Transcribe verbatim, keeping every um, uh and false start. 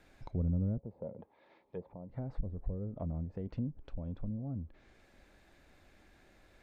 What another episode. This podcast was recorded on August eighteenth, twenty twenty-one.